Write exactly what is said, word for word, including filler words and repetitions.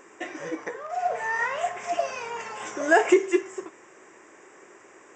Look at you.